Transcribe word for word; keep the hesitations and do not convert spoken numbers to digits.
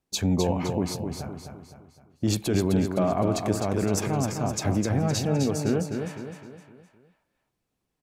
증거하고 있습니다. 이십 절에 보니까 아버지께서 아들을 사랑하사 자기가 행하시는 것을